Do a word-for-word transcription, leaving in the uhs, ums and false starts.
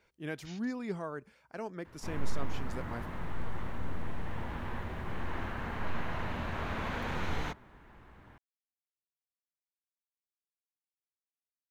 You know, it's really hard. I don't make the same assumptions that my...